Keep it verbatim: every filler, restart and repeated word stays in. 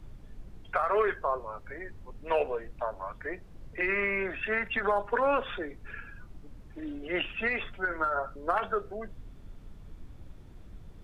второй палаты, новой палаты. И все эти вопросы, естественно, надо будет